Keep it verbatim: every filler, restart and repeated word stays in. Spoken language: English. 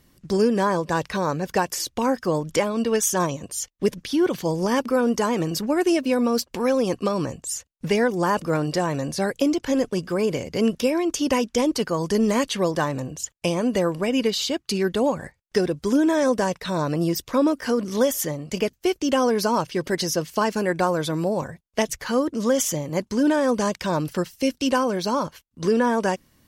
Blue Nile dot com have got sparkle down to a science with beautiful lab-grown diamonds worthy of your most brilliant moments. Their lab-grown diamonds are independently graded and guaranteed identical to natural diamonds, and they're ready to ship to your door. Go to Blue Nile dot com and use promo code LISTEN to get fifty dollars off your purchase of five hundred dollars or more. That's code LISTEN at Blue Nile dot com for fifty dollars off. Blue Nile dot com.